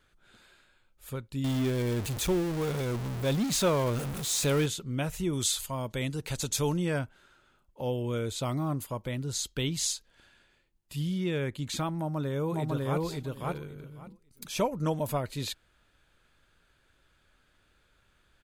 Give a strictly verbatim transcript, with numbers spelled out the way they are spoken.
Fordi øh, de to øh, walisere, Cerys Matthews fra bandet Katatonia og øh, sangeren fra bandet Space, de øh, gik sammen om at lave, om et, at lave ret, et ret øh, sjovt nummer faktisk.